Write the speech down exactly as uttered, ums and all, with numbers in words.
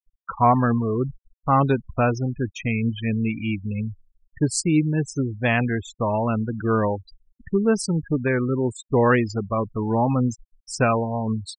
calmer mood, found it pleasant to change in the evening, to see Missus van der Staal and the girls, to listen to their little stories about the Roman salons